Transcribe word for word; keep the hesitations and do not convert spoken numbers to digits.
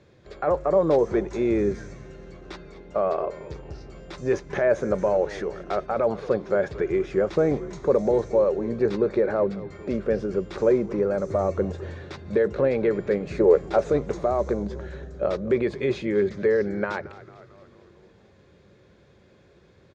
I don't I don't know if it is uh, just passing the ball short. I, I don't think that's the issue. I think for the most part, when you just look at how defenses have played the Atlanta Falcons, they're playing everything short. I think the Falcons' uh, biggest issue is they're not